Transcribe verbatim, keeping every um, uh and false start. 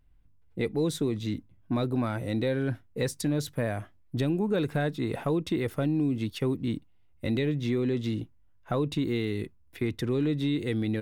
e ɓosooji magma e nder asthenosphere. Janngugal kaaƴe hawti e fannuuji keewɗi e nder geology, hawti e petrology e mineral